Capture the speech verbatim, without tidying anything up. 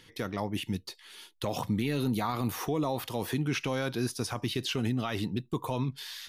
ja, glaube ich, mit doch mehreren Jahren Vorlauf darauf hingesteuert ist. Das habe ich jetzt schon hinreichend mitbekommen.